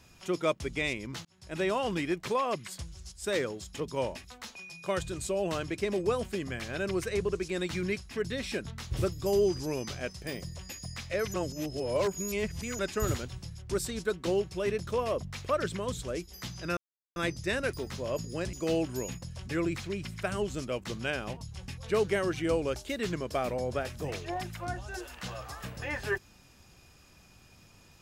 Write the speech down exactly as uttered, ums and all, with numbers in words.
took up the game, and they all needed clubs. Sales took off. Karsten Solheim became a wealthy man and was able to begin a unique tradition, the Gold Room at Ping. Everyone in a tournament received a gold-plated club, putters mostly, and an identical club went Gold Room. Nearly three thousand of them now. Joe Garagiola kidded him about all that gold. These are